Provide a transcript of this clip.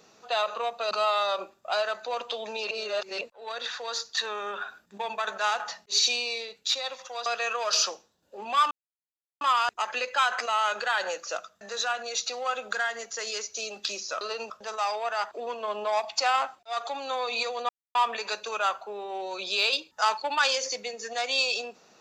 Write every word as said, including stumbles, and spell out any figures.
aproape ca aeroportul Mirile, ori fost bombardat și cer fost roșu. Mama a plecat la graniță. Deja niște ori granița este închisă. De la ora unu noaptea, acum nu, eu nu am legătura cu ei. Acum este benzinărie